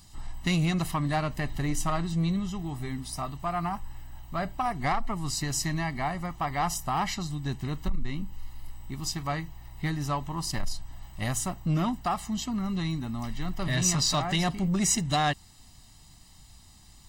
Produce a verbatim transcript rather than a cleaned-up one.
tem renda familiar até três salários mínimos, o governo do estado do Paraná vai pagar para você a C N H e vai pagar as taxas do Detran também, e você vai realizar o processo. Essa não está funcionando ainda, não adianta vir. Essa só tem a publicidade.